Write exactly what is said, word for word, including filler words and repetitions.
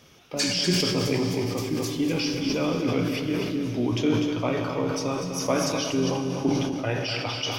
Beim Schiffe-Versenken verfügt jeder Spieler über vier U-Boote, drei Kreuzer, zwei Zerstörer und ein Schlachtschiff.